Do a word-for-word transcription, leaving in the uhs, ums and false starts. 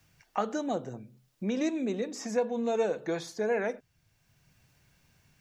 Adım adım, milim milim size bunları göstererek